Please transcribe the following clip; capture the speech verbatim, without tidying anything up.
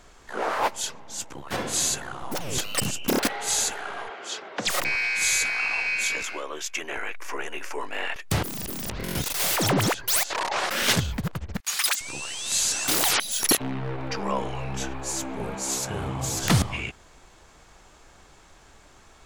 Sounds, sports sounds, sports sounds, sounds, as well as generic for any format. Sounds, sports sounds, drones, sports sounds.